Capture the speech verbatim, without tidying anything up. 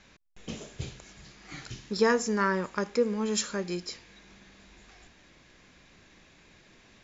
я знаю а ты можешь ходить